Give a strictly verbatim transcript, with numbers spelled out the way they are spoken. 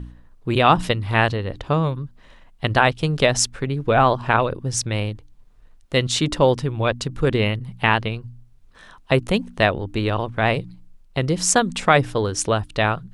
We often had it at home, and I can guess pretty well how it was made." Then she told him what to put in, adding, "I think that will be all right, and if some trifle is left out,